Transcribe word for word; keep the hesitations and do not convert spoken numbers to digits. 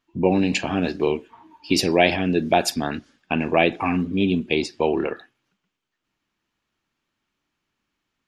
Born in Johannesburg, he is a right-handed batsman and a right-arm medium-pace bowler.